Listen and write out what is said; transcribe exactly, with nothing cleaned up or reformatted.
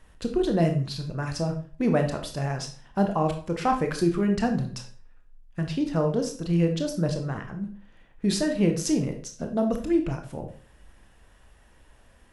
To put an end to the matter, we went upstairs and asked the traffic superintendent, and he told us that he had just met a man who said he had seen it at number three platform.